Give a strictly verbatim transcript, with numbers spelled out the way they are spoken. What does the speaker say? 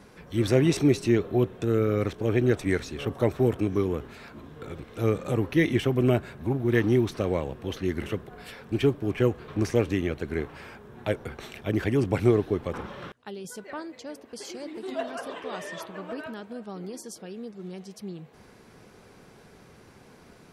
И в зависимости от э, расположения отверстий, чтобы комфортно было э, э, руке и чтобы она, грубо говоря, не уставала после игры, чтобы ну, человек получал наслаждение от игры, а, а не ходил с больной рукой потом. Олеся Пан часто посещает такие мастер-классы, чтобы быть на одной волне со своими двумя детьми.